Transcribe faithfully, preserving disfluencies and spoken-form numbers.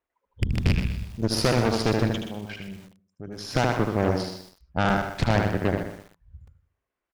The sun will set into motion with a sacrifice and time again.